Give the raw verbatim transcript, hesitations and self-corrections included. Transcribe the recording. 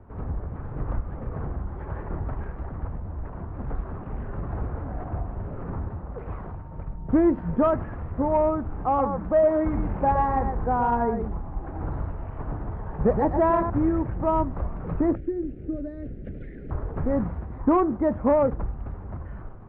These Dutch trolls are very bad guys. They attack you from distance so that they don't get hurt.